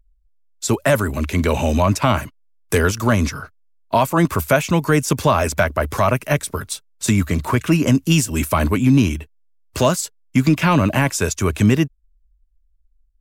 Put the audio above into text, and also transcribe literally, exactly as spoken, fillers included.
so everyone can go home on time. There's Grainger, offering professional-grade supplies backed by product experts so you can quickly and easily find what you need. Plus, you can count on access to a committed